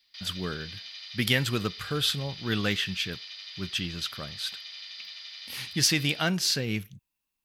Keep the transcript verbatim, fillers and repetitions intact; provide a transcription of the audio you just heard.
God's word begins with a personal relationship with Jesus Christ. You see, the unsaved